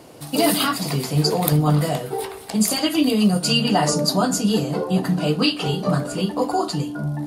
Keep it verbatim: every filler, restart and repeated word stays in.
You don't have to do things all in one go. Instead of renewing your T V license once a year, you can pay weekly, monthly or quarterly.